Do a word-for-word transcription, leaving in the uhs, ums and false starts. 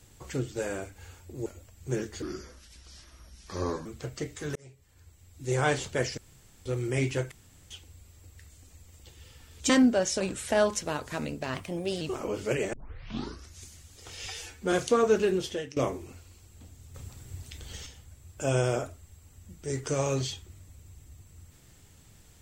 doctors there were military, um, particularly the eye specialist, the major. Remember, so you felt about coming back and read. I was very happy. My father didn't stay long uh, because